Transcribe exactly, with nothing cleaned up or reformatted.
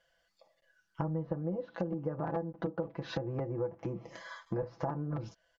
A més a més que li llevaren tot el que s'havia divertit gastant els diners.